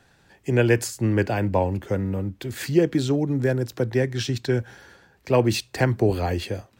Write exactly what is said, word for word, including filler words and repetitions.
in der letzten mit einbauen können. Und vier Episoden wären jetzt bei der Geschichte, glaube ich, temporeicher.